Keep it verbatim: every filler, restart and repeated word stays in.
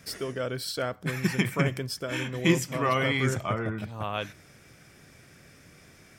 Still got his saplings and Frankenstein in the world. He's growing his own. God.